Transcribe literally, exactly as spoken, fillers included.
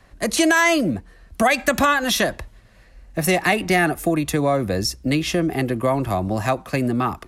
It's your name. Break the partnership. If they're eight down at forty-two overs, Neesham and de Grandhomme will help clean them up,